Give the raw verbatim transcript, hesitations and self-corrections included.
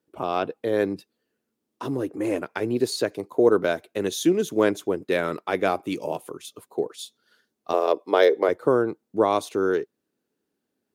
pod, and I'm like, man, I need a second quarterback. And as soon as Wentz went down, I got the offers, of course. Uh, my my current roster